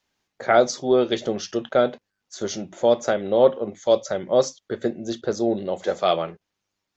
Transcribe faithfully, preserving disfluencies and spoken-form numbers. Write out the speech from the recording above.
Karlsruhe Richtung Stuttgart: Zwischen Pforzheim-Nord und Pforzheim-Ost befinden sich Personen auf der Fahrbahn.